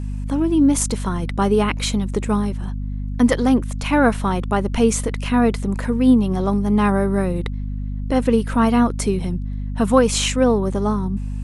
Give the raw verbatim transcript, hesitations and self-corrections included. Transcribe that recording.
Thoroughly mystified by the action of the driver, and at length terrified by the pace that carried them careening along the narrow road, Beverly cried out to him, her voice shrill with alarm.